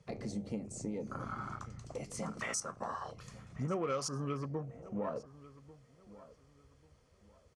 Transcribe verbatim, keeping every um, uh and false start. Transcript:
Because you can't see it. It's invisible. You know what else is invisible? What?